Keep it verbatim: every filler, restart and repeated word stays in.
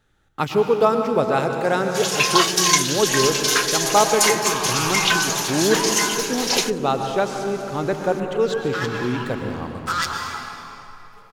اشوکوتان چھُ وضاحت کران زِ اشوک سٕنٛز موج ٲس چمپا پٮ۪ٹھ أکِس برہمن سٕنٛز کوٗر تہٕ تِہنٛد أکِس بادشاہس سۭتۍ خانٛدر کرنٕچ ٲس پیشن گویی کرنہٕ آمٕژ۔